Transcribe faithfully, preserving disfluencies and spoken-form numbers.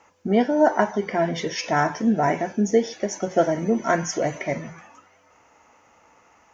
Mehrere afrikanische Staaten weigerten sich, das Referendum anzuerkennen.